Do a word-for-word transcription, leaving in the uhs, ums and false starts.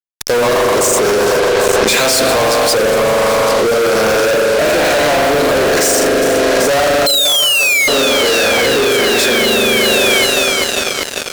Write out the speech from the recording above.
بس مش حاسس خالص بصراحة. وآخر حاجة عملهم أي إس ده